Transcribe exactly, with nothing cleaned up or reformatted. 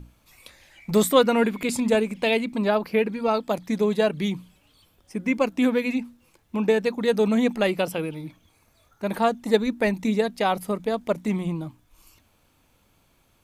दोस्तों इहदा नोटिफिकेशन जारी किया गया जी पंजाब खेड विभाग भर्ती दो हज़ार भी सीधी भर्ती होगी जी। मुंडे ते कुड़ियां दोनों ही अपलाई कर सकते हैं जी। तनख्वाह दी जाएगी पैंती हज़ार चार सौ रुपया प्रति महीना।